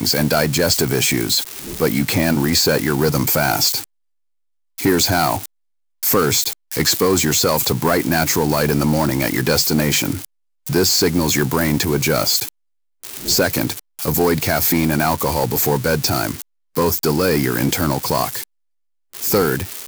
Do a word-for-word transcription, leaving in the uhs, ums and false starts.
and digestive issues, but you can reset your rhythm fast. Here's how. First, expose yourself to bright natural light in the morning at your destination. This signals your brain to adjust. Second, avoid caffeine and alcohol before bedtime. Both delay your internal clock. Third,